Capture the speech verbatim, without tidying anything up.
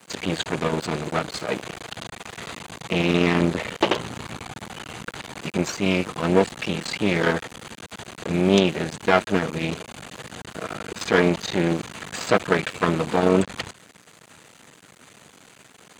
recipes for those on the website. And you can see on this piece here, the meat is definitely uh, starting to separate from the bone.